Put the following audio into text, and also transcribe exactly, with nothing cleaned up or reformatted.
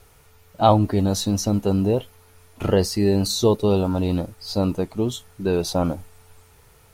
Aunque nació en Santander, reside en Soto de la Marina, Santa Cruz de Bezana.